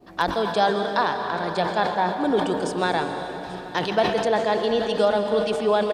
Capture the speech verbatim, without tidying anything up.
atau jalur A arah Jakarta menuju ke Semarang. Akibat kecelakaan ini, tiga orang kru T V One